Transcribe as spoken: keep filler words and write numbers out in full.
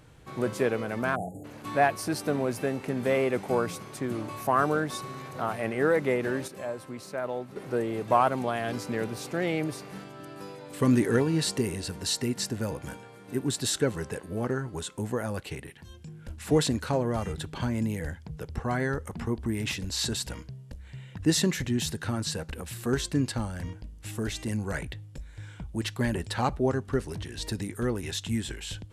legitimate amount. That system was then conveyed, of course, to farmers uh, and irrigators as we settled the bottomlands near the streams. From the earliest days of the state's development, it was discovered that water was overallocated, forcing Colorado to pioneer the prior appropriation system. This introduced the concept of first in time, first in right, which granted top water privileges to the earliest users.